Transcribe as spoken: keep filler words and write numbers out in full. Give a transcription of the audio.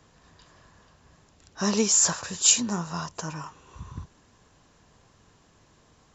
алиса включи новатора